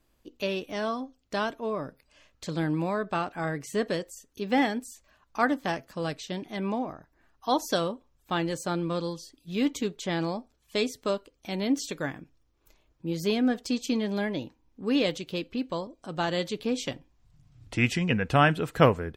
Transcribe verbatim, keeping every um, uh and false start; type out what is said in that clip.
A L dot org to learn more about our exhibits, events, artifact collection, and more. Also, find us on Moodle's YouTube channel, Facebook, and Instagram. Museum of Teaching and Learning. We educate people about education. Teaching in the times of COVID